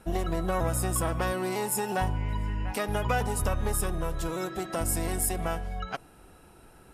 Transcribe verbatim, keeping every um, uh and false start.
Let me know what's inside my reason life. Can nobody stop me, say no Jupiter, Saint Sima.